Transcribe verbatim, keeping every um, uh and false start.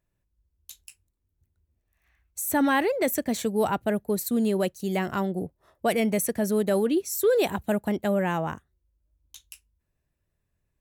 Samarin da suka shigo a farko su ne wakilan ango, waɗanda suka zo da wuri su ne a farkon ɗaurawa.